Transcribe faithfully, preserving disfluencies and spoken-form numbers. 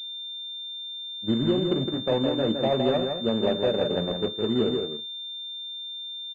Vivien principalment a Itàlia i Anglaterra durant aquest període.